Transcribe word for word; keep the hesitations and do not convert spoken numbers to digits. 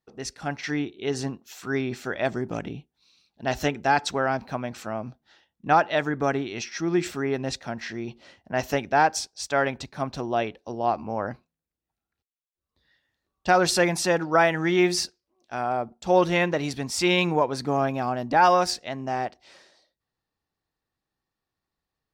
this country isn't free for everybody. And I think that's where I'm coming from. Not everybody is truly free in this country, and I think that's starting to come to light a lot more. Tyler Seguin said Ryan Reaves uh, told him that he's been seeing what was going on in Dallas and that